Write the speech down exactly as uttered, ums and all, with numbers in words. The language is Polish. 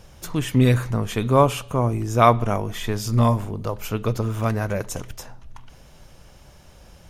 Uśmiechnął się gorzko i zabrał się znowu do przygotowywania recept.